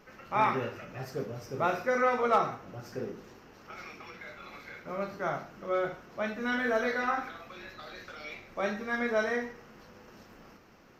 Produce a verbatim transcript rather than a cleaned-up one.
हाँ भास्कर भास्कर भास्कर राव बोला. भास्कर नमस्कार. पंचनामे झाले का? पंचनामे झाले?